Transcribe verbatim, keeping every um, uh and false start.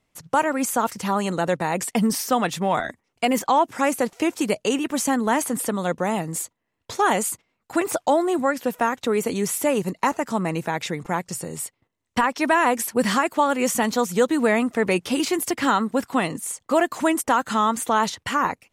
buttery soft Italian leather bags, and so much more. And is all priced at fifty to eighty percent less than similar brands. Plus, Quince only works with factories that use safe and ethical manufacturing practices. Pack your bags with high-quality essentials you'll be wearing for vacations to come with Quince. Go to quince.com slash pack